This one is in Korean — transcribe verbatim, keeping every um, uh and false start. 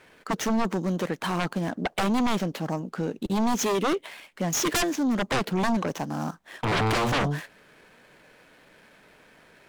그 중요 부분들을 다 그냥 애니메이션처럼 그 이미지를 그냥 시간 순으로 빨리 돌리는 거잖아. 그렇게 해서